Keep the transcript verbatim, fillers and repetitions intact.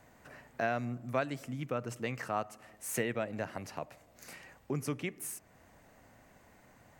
ähm, weil ich lieber das Lenkrad selber in der Hand habe. Und so gibt es